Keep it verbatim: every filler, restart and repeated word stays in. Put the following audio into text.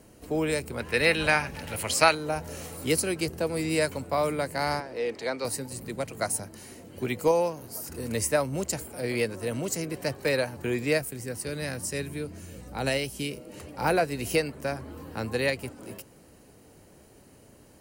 Pública, hay que mantenerla, reforzarla, y eso es lo que estamos hoy día con Pablo acá eh, entregando doscientas ochenta y cuatro casas. Curicó, eh, necesitamos muchas viviendas, tenemos muchas listas de espera, pero hoy día felicitaciones al Servio, a la E G I, a la dirigente Andrea, que, que